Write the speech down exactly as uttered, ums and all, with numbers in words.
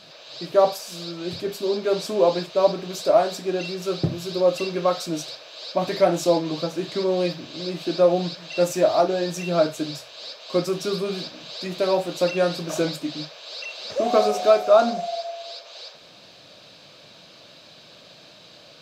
Ich, ich gebe es nur ungern zu, aber ich glaube, du bist der Einzige, der dieser Situation gewachsen ist. Mach dir keine Sorgen, Lukas. Ich kümmere mich, mich darum, dass ihr alle in Sicherheit sind. Konzentriere dich darauf, Zakian zu besänftigen. Lukas, es greift an.